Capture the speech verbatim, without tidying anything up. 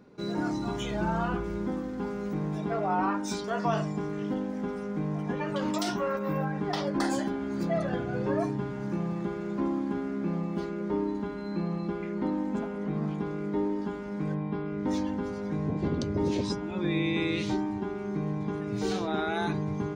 Snowy.